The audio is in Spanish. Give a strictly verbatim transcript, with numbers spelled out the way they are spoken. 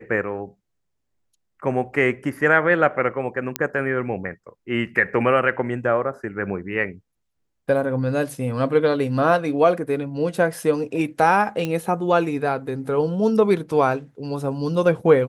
pero como que quisiera verla, pero como que nunca he tenido el momento. Y que tú me lo recomiendas ahora sirve muy bien. Te la recomiendo al cien. Una película animada, igual que tiene mucha acción y está en esa dualidad de entre un mundo virtual, como o sea, un mundo de juego,